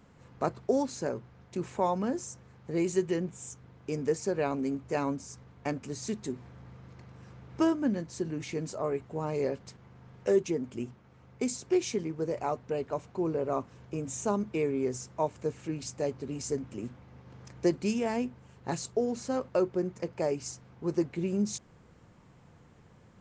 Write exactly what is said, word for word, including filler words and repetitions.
but also to farmers, residents in the surrounding towns and Lesotho. Permanent solutions are required urgently, especially with the outbreak of cholera in some areas of the Free State recently. The D A has also opened a case with the Greens